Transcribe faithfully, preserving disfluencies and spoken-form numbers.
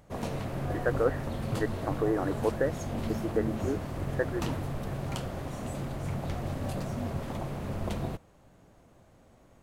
Les sacoches, vous êtes employés dans les procès, spécialité, chaque jeudi.